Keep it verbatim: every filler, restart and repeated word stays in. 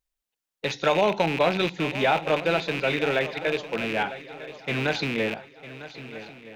Es troba al congost del Fluvià prop de la central hidroelèctrica d'Esponellà, en una cinglera.